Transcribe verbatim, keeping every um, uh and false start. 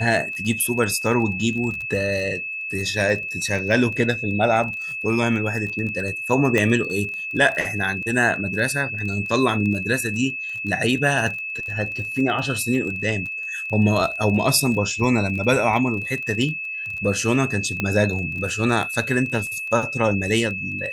تجيب سوبر ستار وتجيبه ت- تش- تشغله كده في الملعب، تقول له اعمل واحد اتنين تلاته. فهم بيعملوا ايه؟ لا احنا عندنا مدرسه، فاحنا هنطلع من المدرسه دي لعيبه هت... هتكفيني عشر سنين قدام. هم هم اصلا برشلونه لما بداوا عملوا الحته دي، برشلونه ما كانش بمزاجهم. برشلونه فاكر انت الفتره الماليه